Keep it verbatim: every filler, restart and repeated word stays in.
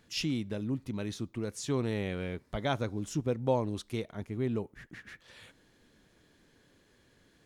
C dall'ultima ristrutturazione eh, pagata col super bonus, che anche quello